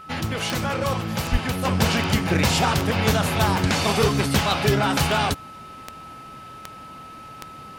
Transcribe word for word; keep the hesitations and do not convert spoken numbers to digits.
Бывший народ, бьются мужики, кричат им не до сна, но вдруг из темноты раздав.